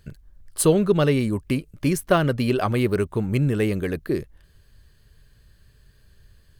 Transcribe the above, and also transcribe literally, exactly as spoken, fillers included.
த்ஸோங்கு மலையையொட்டி தீஸ்தா நதியில் அமையவிருக்கும் மின் நிலையங்களுக்கு